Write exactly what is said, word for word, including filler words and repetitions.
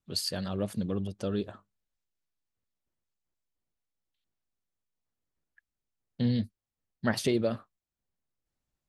بس يعني عرفني برضو الطريقة. امم محشي ايه بقى؟